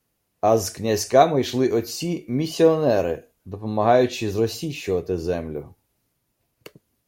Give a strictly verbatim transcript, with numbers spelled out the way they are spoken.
А з князьками йшли отці місіонери, допомагаючи зросійщувати землю.